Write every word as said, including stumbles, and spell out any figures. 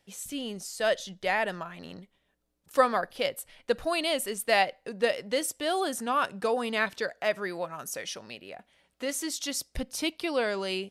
seeing such data mining from our kids. The point is, is that the this bill is not going after everyone on social media. This is just particularly